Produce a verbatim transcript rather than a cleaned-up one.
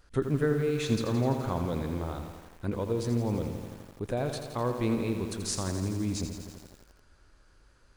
Certain variations are more common in man and others in woman, without our being able to assign any reason.